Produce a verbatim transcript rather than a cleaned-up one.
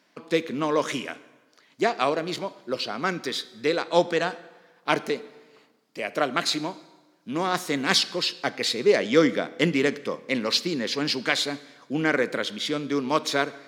tecnología. Ya ahora mismo los amantes de la ópera, arte teatral máximo, no hacen ascos a que se vea y oiga en directo en los cines o en su casa una retransmisión de un Mozart